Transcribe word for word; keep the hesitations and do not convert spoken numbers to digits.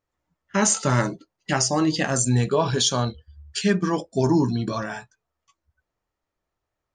هستند کسانی که از نگاهشان کبر و غرور میبارد.